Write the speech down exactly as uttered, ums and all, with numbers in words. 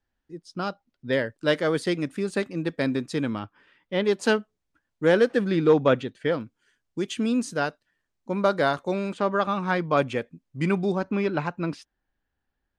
It's not there. Like I was saying, it feels like independent cinema, and it's a relatively low budget film, which means that kumbaga kung sobra kang high budget, binubuhat mo yung lahat ng